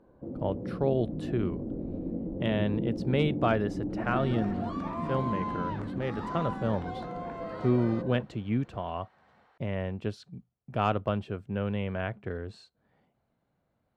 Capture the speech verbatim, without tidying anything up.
called Troll two. And it's made by this Italian filmmaker who's made a ton of films, who went to Utah and just got a bunch of no-name actors